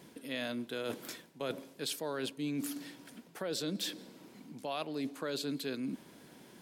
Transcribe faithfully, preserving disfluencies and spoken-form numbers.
And uh, but as far as being present, bodily present, and